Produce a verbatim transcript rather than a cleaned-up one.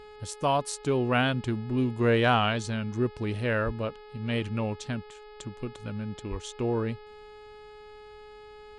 His thoughts still ran to blue-gray eyes and ripply hair, but he made no attempt to put them into a story.